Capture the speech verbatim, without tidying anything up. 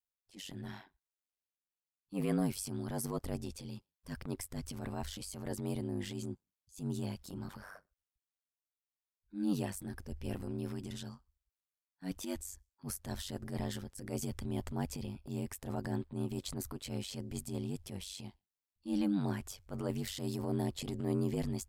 Тишина. И виной всему развод родителей, так не кстати ворвавшийся в размеренную жизнь семьи Акимовых. Неясно, кто первым не выдержал. Отец, уставший отгораживаться газетами от матери и экстравагантные, вечно скучающие от безделья тёщи, или мать, подловившая его на очередной неверность